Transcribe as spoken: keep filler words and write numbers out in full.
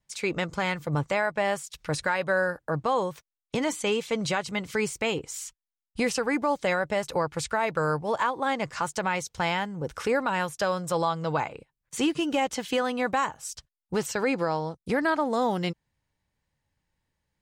treatment plan from a therapist, prescriber, or both in a safe and judgment-free space. Your Cerebral therapist or prescriber will outline a customized plan with clear milestones along the way, so you can get to feeling your best. With Cerebral, you're not alone in